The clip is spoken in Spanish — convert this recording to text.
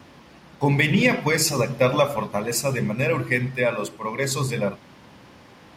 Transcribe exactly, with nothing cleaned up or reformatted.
Convenía pues adaptar la fortaleza de manera urgente a los progresos del arte.